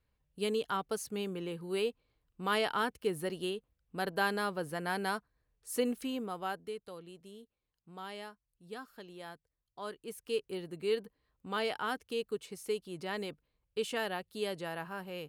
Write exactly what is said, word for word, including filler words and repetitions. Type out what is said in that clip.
یعنی آپس میں ملے ہوئے مائعات کے ذریعے مردانہ و زنانہ صنفی مواد تولیدی مائع یا خلیات اور اس کے ارد گرد مائعات کے کچھ حصے کی جانب اشارہ کیا جا رہا ہے ۔